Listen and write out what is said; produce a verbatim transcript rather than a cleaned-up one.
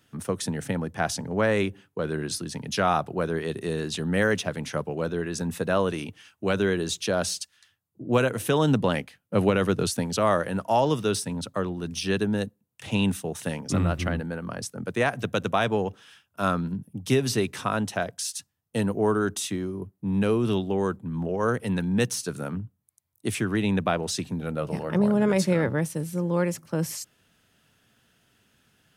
folks in your family passing away, whether it is losing a job, whether it is your marriage having trouble, whether it is infidelity, whether it is just whatever, fill in the blank of whatever those things are. And all of those things are legitimate, painful things. I'm mm-hmm. not trying to minimize them. But the, but the Bible um, gives a context in order to know the Lord more in the midst of them, if you're reading the Bible seeking to know the yeah. Lord more. I mean, one of my favorite verses, the Lord is close